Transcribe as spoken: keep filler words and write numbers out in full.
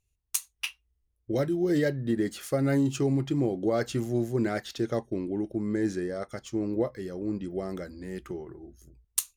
Waliwo eyaddira ekifaananyi ky'omutima ogwa kivuuvu n'akiteeka kungulu ku mmeeza eya kacungwa eyawundibwa nga neetooloovu.